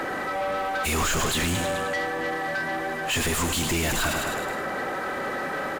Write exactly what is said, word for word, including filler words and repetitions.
Et aujourd'hui, je vais vous guider à travers.